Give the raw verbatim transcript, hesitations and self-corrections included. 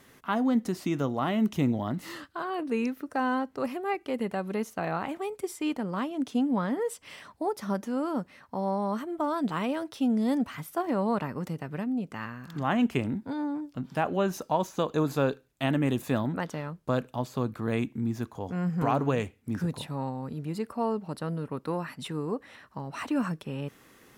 I went to see the Lion King once. 아, 리브가 또 해맑게 대답을 했어요. I went to see the Lion King once. 어, 저도 어, 한번 라이언 킹은 봤어요. 라고 대답을 합니다. Lion King? 음. That was also, it was a animated film. 맞아요. But also a great musical. Mm-hmm. Broadway musical. 그렇죠. 이 뮤지컬 버전으로도 아주 어, 화려하게